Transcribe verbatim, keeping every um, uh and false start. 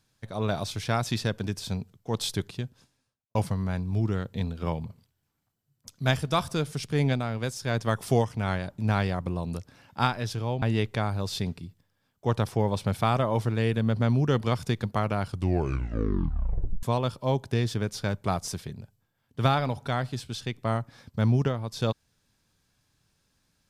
ik allerlei associaties heb. En dit is een kort stukje over mijn moeder in Rome. Mijn gedachten verspringen naar een wedstrijd waar ik vorig najaar, najaar belandde. A S Rome, A J K Helsinki. Kort daarvoor was mijn vader overleden. Met mijn moeder bracht ik een paar dagen door in Rome. Toevallig ook deze wedstrijd plaats te vinden. Er waren nog kaartjes beschikbaar. Mijn moeder had zelf